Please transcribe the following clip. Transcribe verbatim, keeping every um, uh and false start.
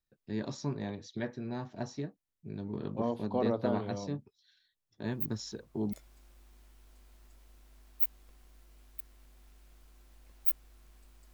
هي اصلا يعني سمعت انها في اسيا، ان اه، في بوفقات قارة ديت تبع تانية اه. اسيا. فاهم؟ بس